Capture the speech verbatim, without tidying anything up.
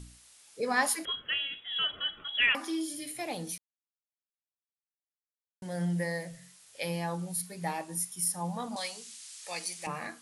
Eu acho que diferente. Manda é, alguns cuidados que só uma mãe pode dar.